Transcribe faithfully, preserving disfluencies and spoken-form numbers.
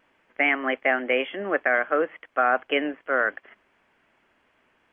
Family Foundation with our host, Bob Ginsberg.